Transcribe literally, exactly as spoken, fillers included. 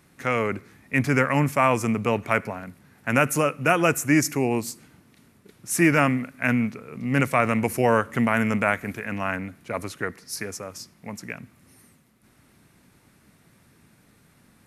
code into their own files in the build pipeline. And that's, that lets these tools see them and minify them before combining them back into inline JavaScript C S S once again.